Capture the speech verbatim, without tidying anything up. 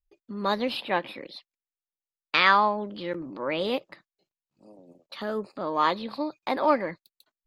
Mother structures: algebraic, topological, and order.